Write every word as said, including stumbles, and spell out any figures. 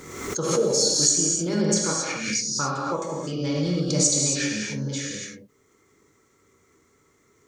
The Force received no instructions about what would be their new destination or mission.